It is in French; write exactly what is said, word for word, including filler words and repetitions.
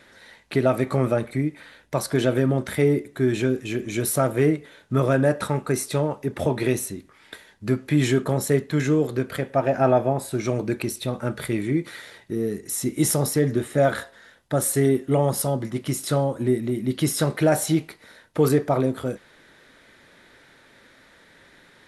qui l'avait convaincu parce que j'avais montré que je, je, je savais me remettre en question et progresser. Depuis, je conseille toujours de préparer à l'avance ce genre de questions imprévues. Euh, C'est essentiel de faire passer l'ensemble des questions, les, les- les questions classiques posées par les,